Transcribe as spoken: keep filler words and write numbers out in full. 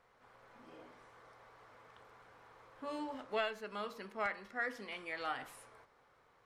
Yes. Who was the most important person in your life?